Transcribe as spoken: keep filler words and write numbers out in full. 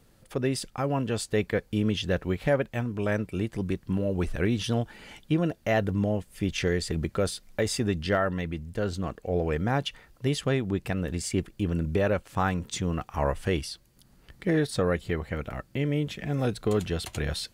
For this, I want to just take an image that we have it and blend a little bit more with original, even add more features, because I see the jar maybe does not all the way match. This way we can receive even better fine tune our face. Okay, so right here we have our image, and let's go just press